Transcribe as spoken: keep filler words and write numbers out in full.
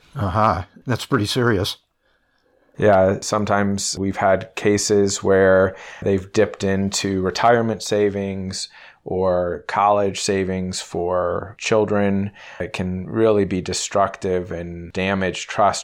Uh-huh. That's pretty serious. Yeah, sometimes we've had cases where they've dipped into retirement savings or college savings for children. It can really be destructive and damage trust.